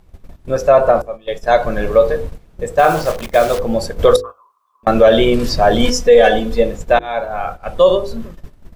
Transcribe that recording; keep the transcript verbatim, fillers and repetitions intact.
no estaba tan familiarizada con el brote. Estábamos aplicando como sector, mandando al I M S S, al ISSSTE, al I M S S Bienestar, a, a todos.